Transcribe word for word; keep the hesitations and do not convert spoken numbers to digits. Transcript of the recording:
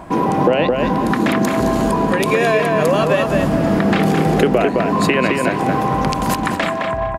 Right? Right? Pretty good. I love it. Goodbye. Goodbye. See you next time.